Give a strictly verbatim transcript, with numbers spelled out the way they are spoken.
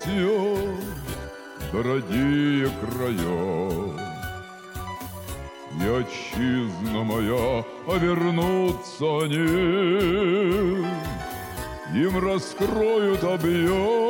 радіє краям. И отчизна моя, а вернуться они, им раскроют объем.